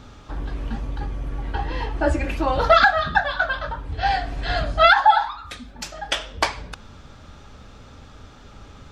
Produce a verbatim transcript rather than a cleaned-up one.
다시 그렇게 먹어.